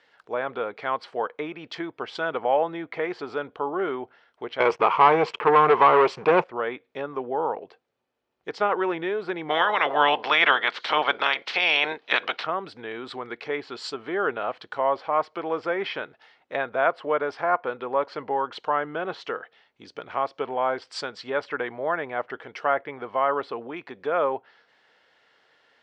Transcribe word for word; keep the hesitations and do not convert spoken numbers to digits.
Lambda accounts for eighty-two percent of all new cases in Peru, which has the highest coronavirus death rate in the world. It's not really news anymore when a world leader gets COVID nineteen. It becomes news when the case is severe enough to cause hospitalization. And that's what has happened to Luxembourg's Prime Minister. He's been hospitalized since yesterday morning after contracting the virus a week ago.